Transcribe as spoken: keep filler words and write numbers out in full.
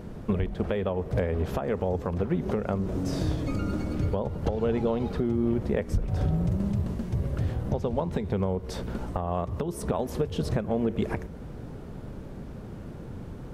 To bait out a fireball from the Reaper and, well, already going to the exit. Also, one thing to note, uh, those skull switches can only be activated